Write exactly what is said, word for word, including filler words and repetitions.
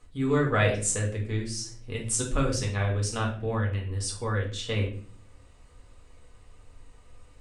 "You are right," said the goose, "in supposing I was not born in this horrid shape."